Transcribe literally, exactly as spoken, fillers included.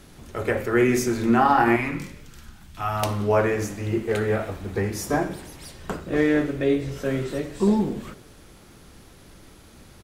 Okay, if the radius is nine, um, what is the area of the base then? The area of the base is thirty-six. Ooh.